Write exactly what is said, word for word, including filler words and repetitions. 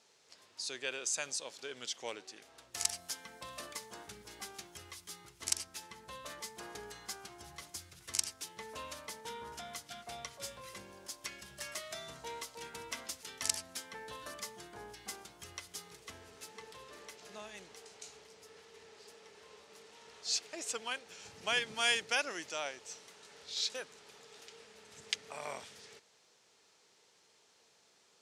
so you get a sense of the image quality. Nein. Scheiße, mein, my, my battery died. Shit. Ah.